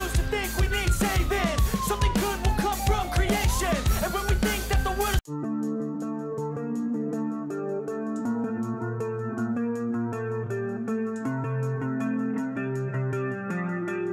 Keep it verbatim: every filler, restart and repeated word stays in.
used to think we need saving. Something good will come from creation. And when we think that the world